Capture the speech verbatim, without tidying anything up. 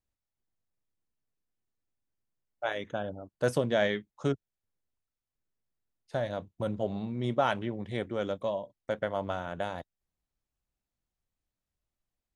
ไกลไกลครับแต่ส่วนใหญ่คือใช่ครับเหมือนผมมีบ้านที่กรุงเทพด้วยแล้วก็ไปไปมามาได้